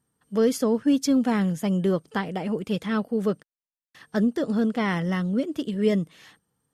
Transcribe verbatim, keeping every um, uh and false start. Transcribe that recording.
với số huy chương vàng giành được tại Đại hội Thể thao khu vực. Ấn tượng hơn cả là Nguyễn Thị Huyền,